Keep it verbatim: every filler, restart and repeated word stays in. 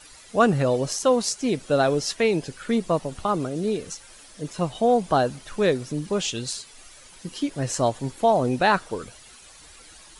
One hill was so steep that I was fain to creep up upon my knees, and to hold by the twigs and bushes, to keep myself from falling backward.